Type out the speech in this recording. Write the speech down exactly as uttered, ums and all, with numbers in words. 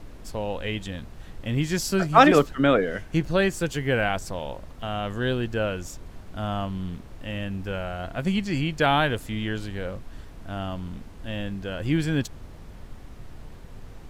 asshole agent, and he just I he, thought he looked familiar. He plays such a good asshole, uh, really does. Um, and uh, I think he he died a few years ago, um, and uh, he was in the